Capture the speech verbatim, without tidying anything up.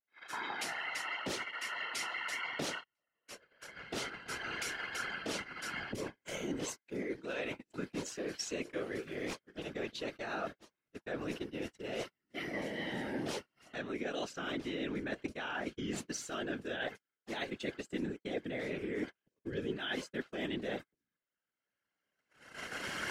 And this paragliding is looking so sick over here. We're gonna go check out if Emily can do it today. Emily got all signed in. We met the guy. He's the son of the guy who checked us into the camping area here. Really nice. They're planning to